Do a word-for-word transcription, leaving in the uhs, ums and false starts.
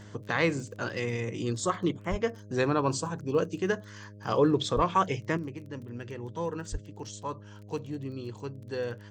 كنت عايز آآ ينصحني بحاجة زي ما أنا بانصحك دلوقتي كده، هاقول له بصراحة اهتم جدًا بالمجال وطوّر نفسك فيه كورسات، خُد Udemy خُد